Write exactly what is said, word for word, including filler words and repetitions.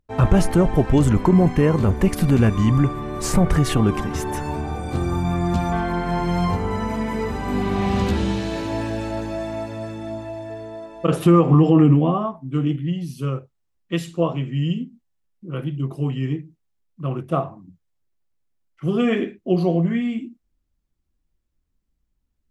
Un pasteur propose le commentaire d'un texte de la Bible centré sur le Christ. Pasteur Laurent Lenoir de l'église Espoir et Vie de la ville de Croyer dans le Tarn. Je voudrais aujourd'hui